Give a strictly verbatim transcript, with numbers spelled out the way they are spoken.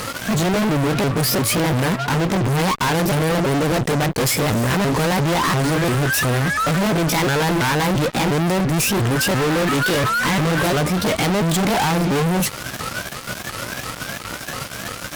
জীবন ভিডিওতে উপস্থিত ছিলাম না, আমি তো ভয়ে আরো জানালা বন্ধ করতে পারতেছিলাম না, আমার গলা দিয়ে আওয়াজ হচ্ছে না। তখন আমি জানালা না লাগিয়ে এমন দৌড় দিছি নিচে রুমের দিকে, আর আমার গলা থেকে এমন জোরে আওয়াজ বের হচ্ছে